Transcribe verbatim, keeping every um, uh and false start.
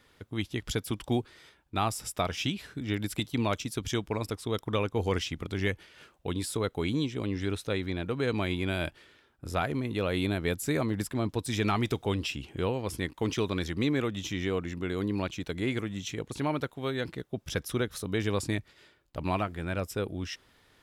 takových těch předsudků nás starších, že vždycky ti mladší, co přijdou po nás, tak jsou jako daleko horší, protože oni jsou jako jiní, že oni už vyrůstají v jiné době, mají jiné zájmy, dělají jiné věci a my vždycky máme pocit, že námi to končí. Jo? Vlastně končilo to nejdřív mými rodiči, že jo? Když byli oni mladší, tak jejich rodiči a prostě máme takový nějaký jako předsudek v sobě, že vlastně ta mladá generace už